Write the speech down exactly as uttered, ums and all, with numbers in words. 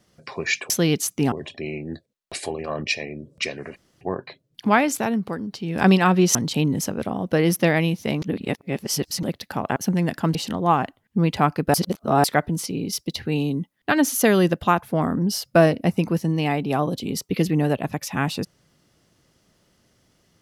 push towards the being fully on-chain generative work. Why is that important to you? I mean, obviously on-chainness of it all, but is there anything that you have to like to call out, something that comes a lot when we talk about the discrepancies between not necessarily the platforms, but I think within the ideologies, because we know that F X Hash is